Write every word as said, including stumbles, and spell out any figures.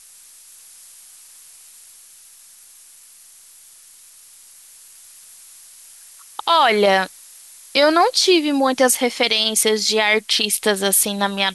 Olha, eu não tive muitas referências de artistas assim na minha